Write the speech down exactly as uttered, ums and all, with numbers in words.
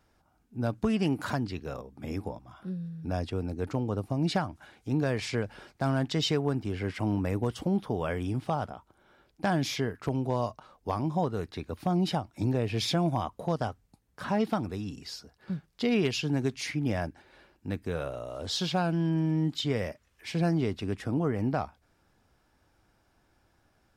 那不一定看这个美国嘛，嗯，那就那个中国的方向应该是，当然这些问题是从美国冲突而引发的，但是中国往后的这个方向应该是深化、扩大、开放的意思。嗯，这也是那个去年那个十三届十三届这个全国人大